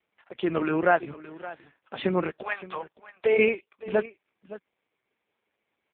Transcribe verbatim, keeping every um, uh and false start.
aquí en W Radio, haciendo un recuento de la